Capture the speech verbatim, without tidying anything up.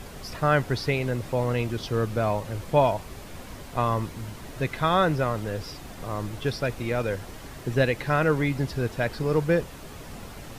It's time for Satan and the fallen angels to rebel and fall. Um, the cons on this, um, just like the other, is that it kind of reads into the text a little bit.